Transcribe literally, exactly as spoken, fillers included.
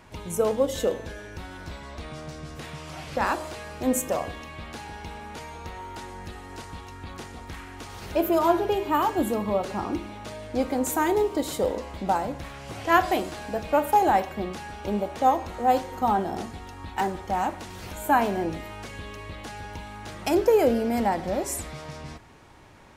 Zoho Show. Tap Install. If you already have a Zoho account, you can sign in to Show by tapping the profile icon in the top right corner and tap Sign In. Enter your email address